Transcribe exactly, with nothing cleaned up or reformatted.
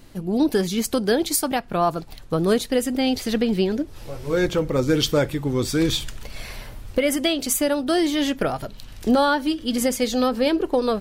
Perguntas de estudantes sobre a prova. Boa noite, presidente. Seja bem-vindo. Boa noite, é um prazer estar aqui com vocês. Presidente, serão dois dias de prova, nove e dezesseis de novembro, com